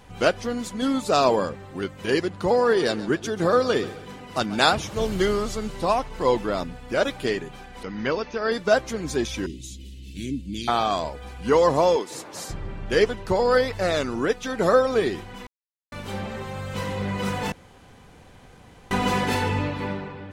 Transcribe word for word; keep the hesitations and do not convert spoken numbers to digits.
Veterans News Hour with David Corey and Richard Hurley, a national news and talk program dedicated to military veterans issues. And now, your hosts, David Corey and Richard Hurley.